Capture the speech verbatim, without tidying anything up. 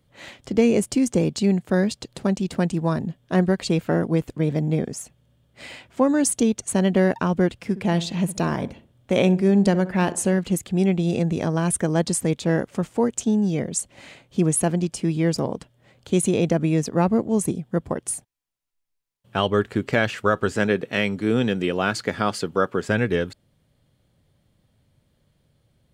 Today is Tuesday, June first, twenty twenty-one. I'm Brooke Schaefer with Raven News. Former state Senator Albert Kukesh has died. The Angoon Democrat served his community in the Alaska legislature for fourteen years. He was seventy-two years old. K C A W's Robert Woolsey reports. Albert Kukesh represented Angoon in the Alaska House of Representatives.